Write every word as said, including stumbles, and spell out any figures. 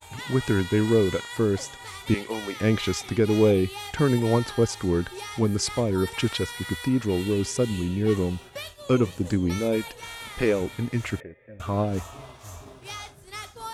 Whither they rode at first, being only anxious to get away, turning once westward, when the spire of Chichester Cathedral rose suddenly near them, out of the dewy night, pale and intricate and high.